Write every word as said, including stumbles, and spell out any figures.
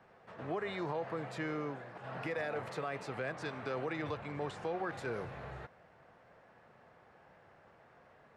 What are you hoping to get out of tonight's event, and uh, what are you looking most forward to?